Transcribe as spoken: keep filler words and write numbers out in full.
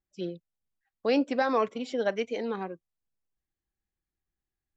وانتي بقى ما قلتليش اتغديتي ايه النهارده؟